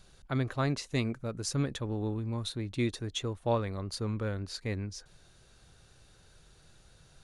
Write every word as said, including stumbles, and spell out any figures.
I'm inclined to think that the summit trouble will be mostly due to the chill falling on sunburned skins.